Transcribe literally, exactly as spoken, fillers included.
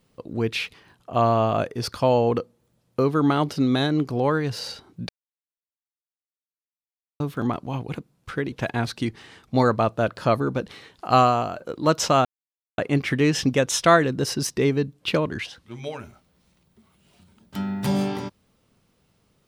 which uh, is called Over Mountain Men, Glorious Over Mountain. Wow, what a pretty to ask you more about that cover. But uh, let's uh, introduce and get started. This is David Childers. Good morning.